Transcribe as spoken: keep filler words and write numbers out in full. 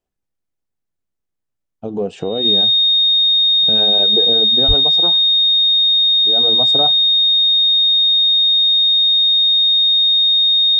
اكبر شويه. آه ب- آه، بيعمل مسرح. بيعمل مسرح.